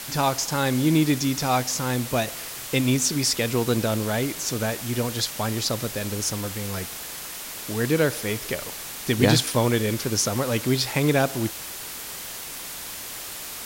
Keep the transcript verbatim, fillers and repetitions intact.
detox time, you need a detox time, but it needs to be scheduled and done right so that you don't just find yourself at the end of the summer being like, where did our faith go? Did we yeah. just phone it in for the summer? Like, we just hang it up and we